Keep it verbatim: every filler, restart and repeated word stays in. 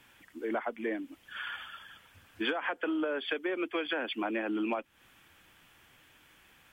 الى حد الان. جا حتى الشباب ما توجهش معناها للمات